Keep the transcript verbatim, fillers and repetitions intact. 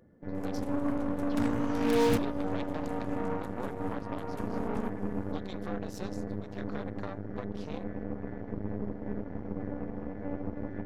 Looking for an assist with your credit card, but can't.